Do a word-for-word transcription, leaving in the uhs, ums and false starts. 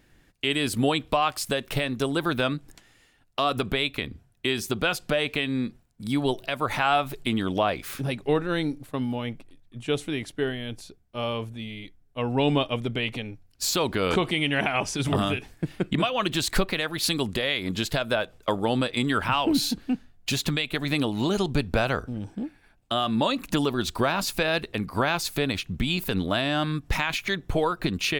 It is Moinkbox that can deliver them. Uh, the bacon is the best bacon you will ever have in your life. Like ordering from Moink just for the experience of the aroma of the bacon. So good. Cooking in your house is worth uh-huh. it. You might want to just cook it every single day and just have that aroma in your house just to make everything a little bit better. Mm-hmm. Uh, Moink delivers grass-fed and grass-finished beef and lamb, pastured pork and chicken.